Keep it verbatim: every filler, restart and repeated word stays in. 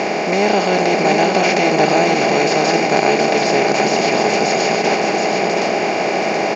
Mehrere nebeneinander stehende Reihenhäuser sind bei ein und demselben Versicherer versichert.